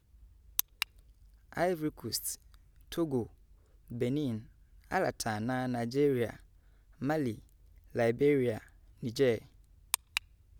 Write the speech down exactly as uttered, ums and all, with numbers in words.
Ivory Coast, Togo, Benin, Alata na Nigeria, Mali, Liberia, Niger.